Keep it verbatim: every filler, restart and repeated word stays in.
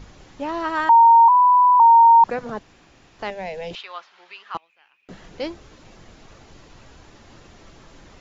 Yeah. Grandma time right when she was moving house. Ah. Then